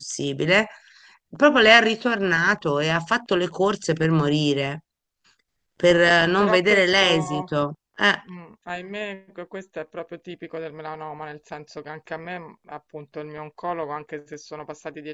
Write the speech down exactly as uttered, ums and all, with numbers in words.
possibile. Proprio lei è ritornato e ha fatto le corse per morire, per eh, non Però vedere questo, l'esito. Eh, mm, ahimè, que- questo è proprio tipico del melanoma, nel senso che anche a me, appunto, il mio oncologo, anche se sono passati